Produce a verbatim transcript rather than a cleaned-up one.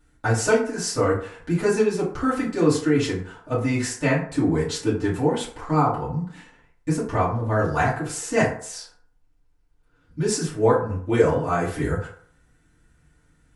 I cite this story because it is a perfect illustration of the extent to which the divorce problem is a problem of our lack of sense. Missus Wharton will, I fear,